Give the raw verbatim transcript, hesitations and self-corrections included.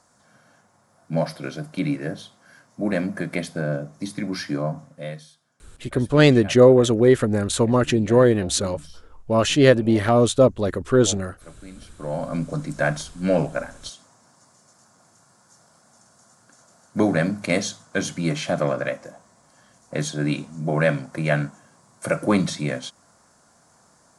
mostres adquirides, veurem que aquesta distribució és... He complained that Joe was away from them so much enjoying himself, while she had to be housed up like a prisoner. Però amb quantitats molt grans. Veurem que és esbiaixada a la dreta. És a dir, veurem que hi ha freqüències